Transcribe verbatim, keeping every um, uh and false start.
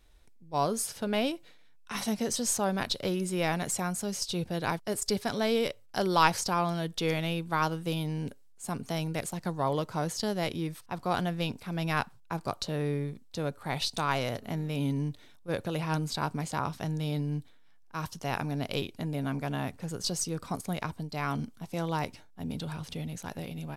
was for me. I think it's just so much easier, and it sounds so stupid. I've, it's definitely a lifestyle and a journey rather than something that's like a roller coaster that you've, I've got an event coming up, I've got to do a crash diet and then work really hard and starve myself, and then after that I'm going to eat, and then I'm going to, because it's just, you're constantly up and down. I feel like my mental health journey is like that anyway.